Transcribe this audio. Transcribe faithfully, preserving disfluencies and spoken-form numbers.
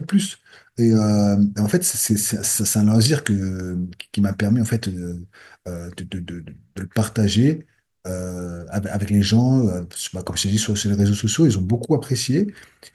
plus. Et euh, en fait, c'est c'est- c'est- c'est- c'est un loisir que, qui m'a permis en fait de, euh, de, de, de- de le partager euh, avec, avec les gens. Euh, bah, comme je t'ai dit, sur, sur les réseaux sociaux, ils ont beaucoup apprécié.